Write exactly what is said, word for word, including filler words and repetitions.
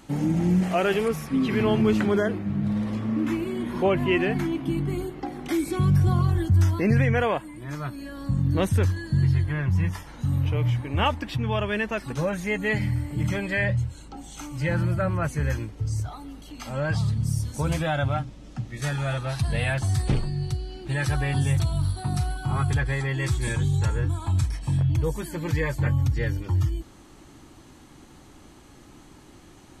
Aracımız iki bin on beş model Golf yedi. Deniz Bey merhaba. Merhaba. Nasılsın? Teşekkür ederim, siz? Çok şükür. Ne yaptık şimdi bu arabaya, ne taktık? Golf yedi. İlk önce cihazımızdan bahsedelim. Araç koni bir araba. Güzel bir araba. Beyaz. Plaka belli. Ama plakayı belli etmiyoruz tabi. dokuz sıfır cihaz taktık cihazımızı.